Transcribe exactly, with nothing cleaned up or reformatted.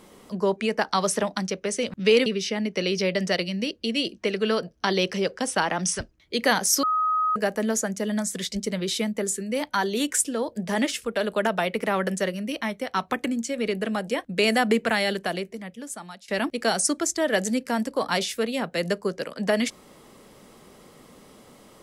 గోప్యత అవసరం అని చెప్పేసి వేరే ఈ విషయాన్ని తెలియజేయడం జరిగింది. ఇది తెలుగులో ఆ లేఖ యొక్క సారాంశం. ఇక గతంలో సంచలనం సృష్టించిన విషయం తెలిసిందే. ఆ లీక్స్ లో ధనుష్ ఫోటోలు కూడా బయటకు రావడం జరిగింది. అయితే అప్పటి నుంచే వీరిద్దరి మధ్య భేదాభిప్రాయాలు తలెత్తినట్లు సమాచారం. ఇక సూపర్ స్టార్ రజనీకాంత్ కు ఐశ్వర్య పెద్ద కూతురు. ధనుష్